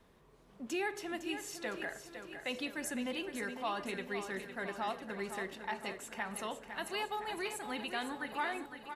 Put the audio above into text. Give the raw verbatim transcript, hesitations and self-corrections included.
Dear Timothy, Dear Stoker, Timothy Stoker, thank you for submitting you for your submitting qualitative research protocol to the Research Ethics Council, as we have only recently begun requiring